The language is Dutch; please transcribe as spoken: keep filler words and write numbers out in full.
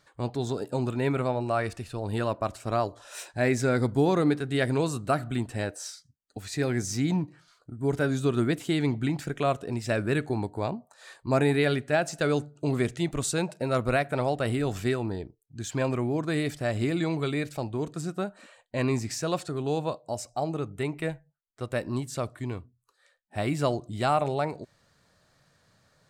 Want onze ondernemer van vandaag heeft echt wel een heel apart verhaal. Hij is uh, geboren met de diagnose dagblindheid. Officieel gezien wordt hij dus door de wetgeving blind verklaard en is hij werkonbekwaam. Maar in realiteit zit hij wel ongeveer tien procent en daar bereikt hij nog altijd heel veel mee. Dus met andere woorden heeft hij heel jong geleerd van door te zetten en in zichzelf te geloven als anderen denken dat hij het niet zou kunnen. Hij is al jarenlang...